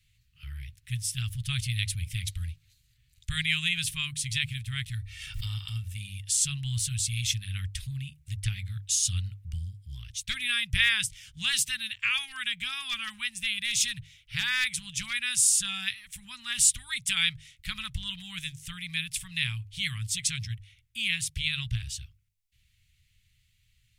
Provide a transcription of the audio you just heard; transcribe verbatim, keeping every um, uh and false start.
All right, good stuff. We'll talk to you next week. Thanks, Bernie. Bernie Olivas, folks, Executive Director uh, of the Sun Bowl Association and our Tony the Tiger Sun Bowl Watch. thirty-nine past, less than an hour to go on our Wednesday edition. Hags will join us uh, for one last story time coming up a little more than thirty minutes from now here on six hundred E S P N El Paso.